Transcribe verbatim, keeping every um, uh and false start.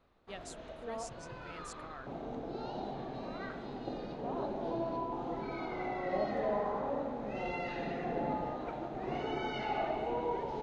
Yes, Chris is advanced car.